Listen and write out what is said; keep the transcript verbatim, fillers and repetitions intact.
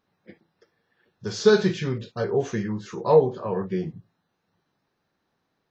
The certitude I offer you throughout our game